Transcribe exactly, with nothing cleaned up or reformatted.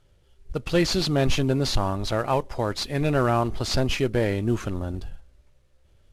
The places mentioned in the songs are outports in and around Placentia Bay, Newfoundland.